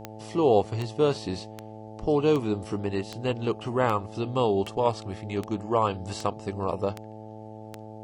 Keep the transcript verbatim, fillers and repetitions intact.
floor for his verses, pored over them for a minute, and then looked around for the mole to ask him if he knew a good rhyme for something or other.